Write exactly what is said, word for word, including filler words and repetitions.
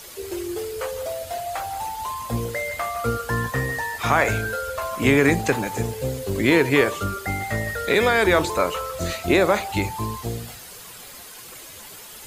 Hæ, ég er internetið og ég er hér. Eiginlega er ég alls staðar. Ef ekki